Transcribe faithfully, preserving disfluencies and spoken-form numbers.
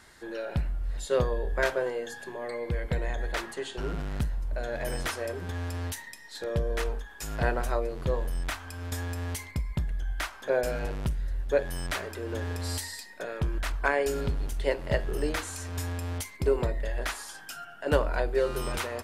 And, uh, so what happened is tomorrow we're gonna have a competition, uh, M S S M. So I don't know how it'll go, uh, but I do know this. Um, I can at least do my best. I know I will do my best.